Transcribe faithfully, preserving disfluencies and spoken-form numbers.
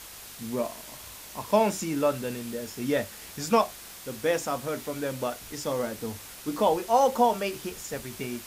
Raw. I can't see London in there, so yeah, it's not the best I've heard from them, but it's alright though. We call we all call make hits every day.